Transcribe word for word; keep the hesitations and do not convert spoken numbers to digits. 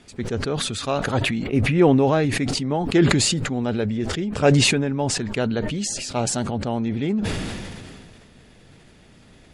spectateurs, ce sera gratuit. Et puis on aura effectivement quelques sites où on a de la billetterie. Traditionnellement, c'est le cas de la piste, qui sera à Saint-Quentin-en-Yvelines.